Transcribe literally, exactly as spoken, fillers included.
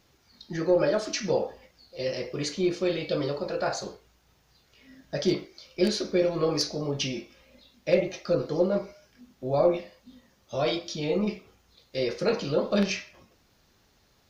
jogou o melhor futebol. É, é por isso que foi eleito a melhor contratação. Aqui, ele superou nomes como de Eric Cantona, Roy Keane, é, Frank Lampard,